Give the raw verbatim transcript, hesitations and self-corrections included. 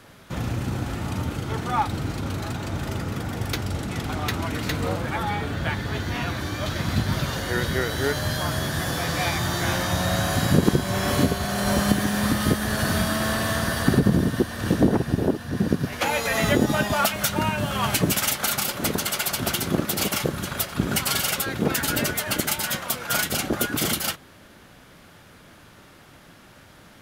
No problem. Hear it, hear it, hear it. Hey guys, I need everybody behind the pylon.